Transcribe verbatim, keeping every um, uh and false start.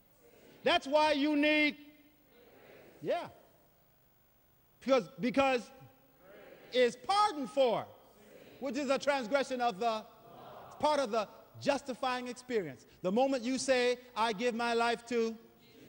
That's why you need, yeah. Because, because is pardoned for, which is a transgression of the, it's part of the justifying experience. The moment you say, I give my life to,